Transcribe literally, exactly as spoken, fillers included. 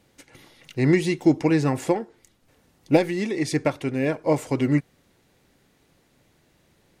et musicaux pour les enfants, la ville et ses partenaires offrent de multiples